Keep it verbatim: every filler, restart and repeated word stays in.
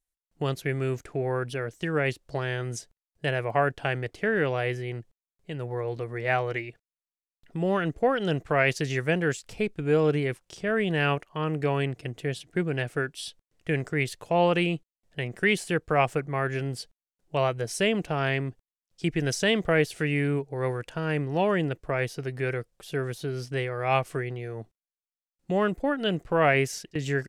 once we move towards our theorized plans that have a hard time materializing in the world of reality. More important than price is your vendor's capability of carrying out ongoing continuous improvement efforts to increase quality and increase their profit margins, while at the same time keeping the same price for you, or over time lowering the price of the good or services they are offering you. More important than price is your